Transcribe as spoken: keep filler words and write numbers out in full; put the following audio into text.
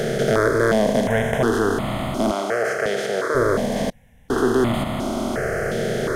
great pleasure, and I will stay for